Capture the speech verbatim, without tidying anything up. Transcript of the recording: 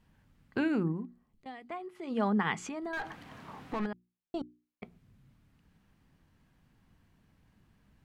oo 的单字有哪些呢？我们来